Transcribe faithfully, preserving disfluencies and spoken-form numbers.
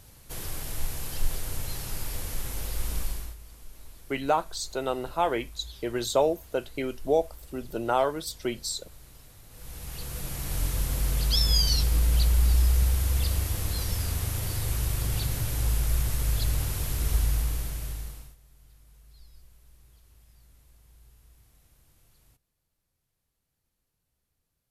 Relaxed and unhurried, he resolved that he would walk through the narrow streets of